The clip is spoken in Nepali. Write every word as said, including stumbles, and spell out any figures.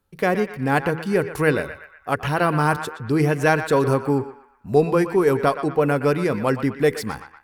आधिकारिक नाटकीय ट्रेलर अठार मार्च दुई हजार चौधको मुम्बईको एउटा उपनगरीय मल्टिप्लेक्समा